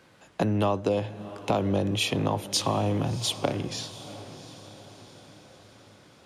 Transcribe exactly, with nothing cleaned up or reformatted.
another dimension of time and space.